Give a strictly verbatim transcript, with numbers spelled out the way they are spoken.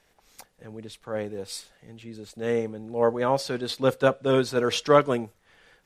And we just pray this in Jesus' name. And Lord, we also just lift up those that are struggling